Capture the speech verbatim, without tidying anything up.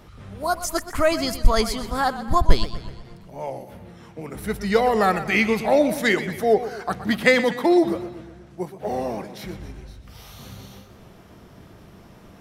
What's the craziest place you've had whoopee? Oh, on the fifty-yard line of the Eagles' home field before I became a Cougar with all the cheerleaders.